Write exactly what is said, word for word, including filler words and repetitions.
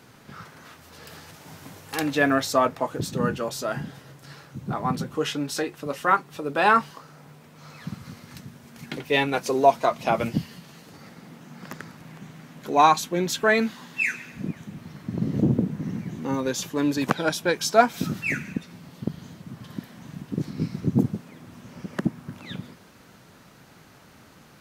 And generous side pocket storage also. That one's a cushion seat for the front, for the bow. Again, that's a lock-up cabin. Glass windscreen. None of this flimsy Perspex stuff.